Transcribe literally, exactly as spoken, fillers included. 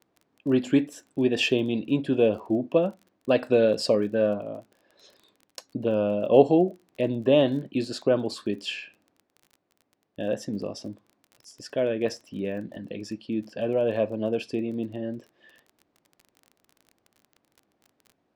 retreat with the shaman into the hupa, like the sorry the the oho, and then use the scramble switch. Yeah, that seems awesome. Let's discard, I guess, T N and execute. I'd rather have another stadium in hand.